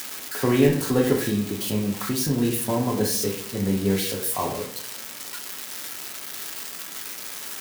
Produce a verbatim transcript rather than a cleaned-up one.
Korean calligraphy became increasingly formalistic in the years that followed.